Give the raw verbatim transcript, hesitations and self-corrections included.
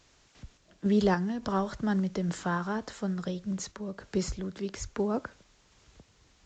Wie lange braucht man mit dem Fahrrad von Regensburg bis Ludwigsburg?